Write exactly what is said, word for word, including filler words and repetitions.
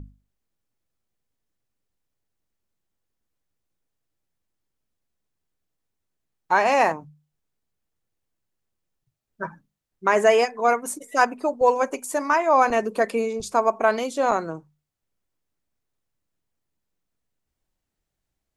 Ah, é? Mas aí agora você sabe que o bolo vai ter que ser maior, né, do que aquele que a gente estava planejando.